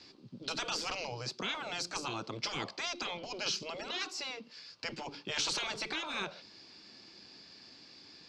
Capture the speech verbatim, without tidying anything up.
до тебе звернулись, правильно, і сказали, там, чувак, ти там будеш в номінації, типу, і що саме цікаве,